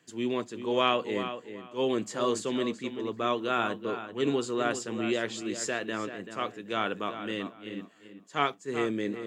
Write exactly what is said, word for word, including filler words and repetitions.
We want to go out and go and tell so many people about God, but when was the last time we actually sat down and talked to God about men and talked to him and